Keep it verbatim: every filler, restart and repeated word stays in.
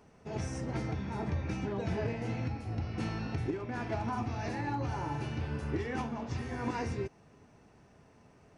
Eu me agarrava a ela, eu não tinha mais